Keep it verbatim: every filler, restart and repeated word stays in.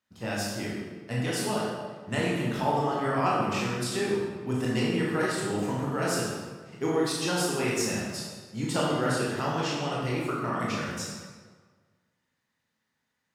Yeah, that's cute. And guess what? Now you can call them on your auto insurance too with the Name Your Price tool from Progressive. It works just the way it sounds. You tell Progressive how much you want to pay for car insurance,